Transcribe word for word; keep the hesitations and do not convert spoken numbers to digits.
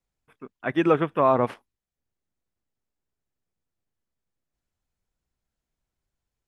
اكيد لو شفته هعرفه.